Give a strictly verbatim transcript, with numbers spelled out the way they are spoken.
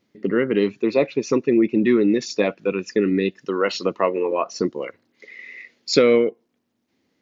the derivative, there's actually something we can do in this step that is going to make the rest of the problem a lot simpler. So